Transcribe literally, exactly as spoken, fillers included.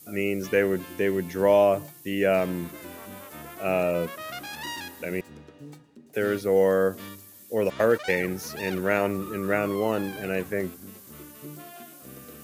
means they would they would draw the um uh I mean there's or or the Hurricanes in round in round one, and I think